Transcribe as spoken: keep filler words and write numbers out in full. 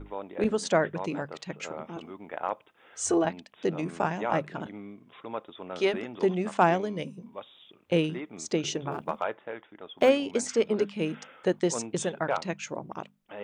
We will start with the architectural model. Select the new file icon. Give the new file a name, A Station Model. A is to indicate that this is an architectural model.